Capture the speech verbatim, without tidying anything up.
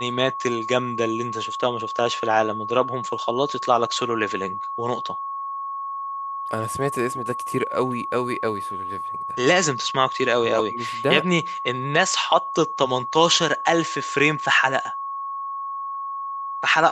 الانميات الجامدة اللي انت شفتها وما شفتهاش في العالم، اضربهم في الخلاط يطلع لك سولو ليفلنج ونقطة. انا سمعت الاسم ده كتير قوي قوي قوي، سولو ليفلنج ده. لازم تسمعه كتير قوي هو قوي. مش يا ده؟ ابني الناس حطت تمنتاشر ألف فريم في حلقة، في حلقة